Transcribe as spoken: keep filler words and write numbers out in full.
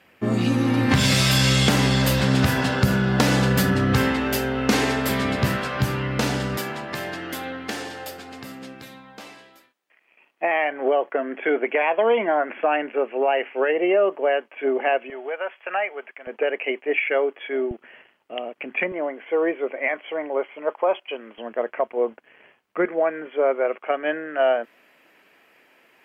And welcome to The Gathering on Signs of Life Radio. Glad to have you with us tonight. We're going to dedicate this show to a continuing series of answering listener questions. We've got a couple of good ones uh, that have come in uh,